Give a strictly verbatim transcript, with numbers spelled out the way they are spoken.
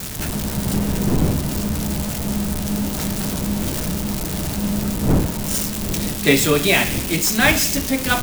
Okay, so again, it's nice to pick up